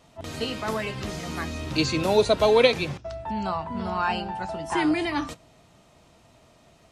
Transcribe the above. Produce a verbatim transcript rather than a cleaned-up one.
Sí, Power X es lo máximo. ¿Y si no usa Power X? No, no hay resultados. Sí, miren.